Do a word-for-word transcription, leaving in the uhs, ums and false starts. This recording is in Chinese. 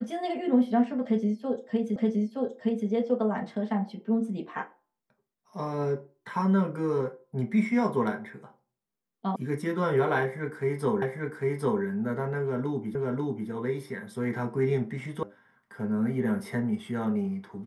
我记得那个玉龙雪山是不是可以直接坐可以直可以直接坐可以直接坐个缆车上去，不用自己爬？呃，它那个你必须要坐缆车。哦。一个阶段原来是可以走人，是可以走人的，但那个路比这个路比较危险，所以它规定必须坐，可能一两千米需要你徒步。